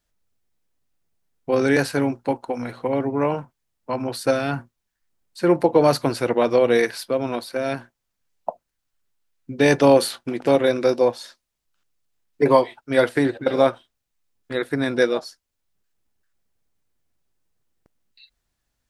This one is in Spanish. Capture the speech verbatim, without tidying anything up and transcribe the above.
Podría ser un poco mejor, bro. Vamos a ser un poco más conservadores. Vámonos a D dos, mi torre en D dos. Digo, mi alfil, perdón. Mi alfil en D dos.